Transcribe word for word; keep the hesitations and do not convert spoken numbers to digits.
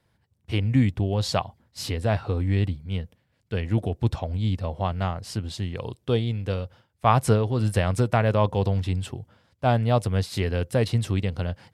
频率多少写在合约里面。对，如果不同意的话，那是不是有对应的罚则或者怎样，这大家都要沟通清楚。但要怎么写的再清楚一点，可能